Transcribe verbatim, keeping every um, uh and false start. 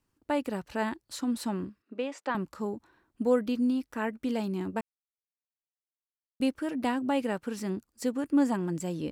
बायग्राफ्रा सम सम बे स्टाम्पखौ बर'दिननि card बिलाइनो बाहायो। Before डाक बायग्राफोरजों जोबोद मोजां मोनजायो।